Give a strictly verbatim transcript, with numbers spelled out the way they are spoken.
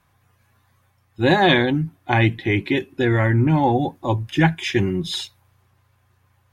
Then, I take it there are no objections.